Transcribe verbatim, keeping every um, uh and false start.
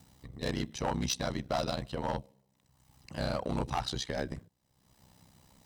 یعنی شما میشنوید بعدن که ما اونو پخشش کردیم.